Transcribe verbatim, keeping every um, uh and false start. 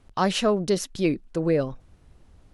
I shall dispute the will.